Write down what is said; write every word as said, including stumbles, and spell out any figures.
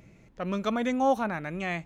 แต่มึงก็ไม่ได้โง่ขนาดนั้นไง